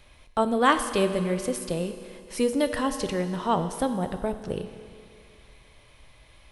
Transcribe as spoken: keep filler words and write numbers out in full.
On the last day of the nurse's stay, Susan accosted her in the hall somewhat abruptly.